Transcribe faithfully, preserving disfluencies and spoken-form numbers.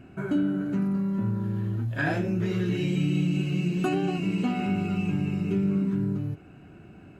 and believe.